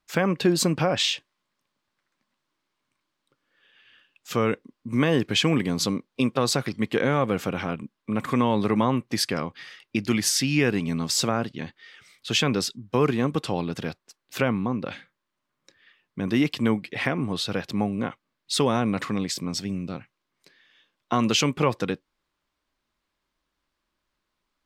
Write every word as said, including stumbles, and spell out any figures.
fem tusen pers. För mig personligen som inte har särskilt mycket över för det här nationalromantiska och idoliseringen av Sverige, så kändes början på talet rätt främmande. Men det gick nog hem hos rätt många. Så är nationalismens vindar. Andersson pratade